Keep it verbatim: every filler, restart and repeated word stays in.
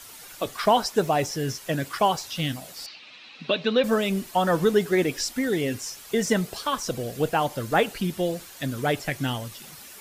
across devices and across channels. But delivering on a really great experience is impossible without the right people and the right technology.